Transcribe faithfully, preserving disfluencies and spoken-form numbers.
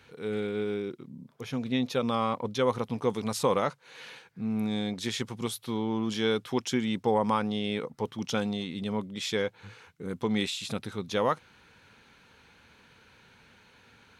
osiągnięcia na oddziałach ratunkowych na Sorach, gdzie się po prostu ludzie tłoczyli, połamani, potłuczeni i nie mogli się pomieścić na tych oddziałach.